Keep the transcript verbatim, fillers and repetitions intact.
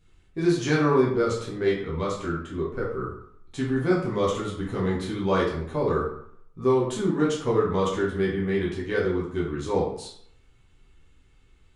It is generally best to mate a mustard to a pepper to prevent the mustards becoming too light in color, though two rich colored mustards may be mated together with good results.